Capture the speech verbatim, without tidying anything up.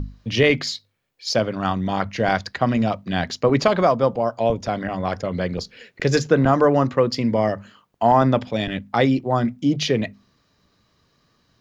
Jake's seven-round mock draft coming up next. But we talk about Built Bar all the time here on Locked On Bengals because it's the number one protein bar on the planet. I eat one each and